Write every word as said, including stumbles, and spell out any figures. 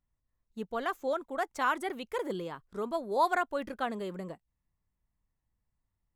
இப்போல்லாம் ஃபோன் கூட சார்ஜர் விக்கிறது இல்லையா? ரொம்ப ஓவரா போயிட்டு இருக்கானுங்க இவனுங்க.